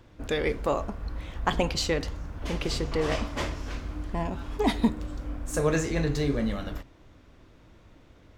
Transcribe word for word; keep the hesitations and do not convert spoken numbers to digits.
do it, but I think I should. I think I should do it. No. So what is it you're going to do when you're on the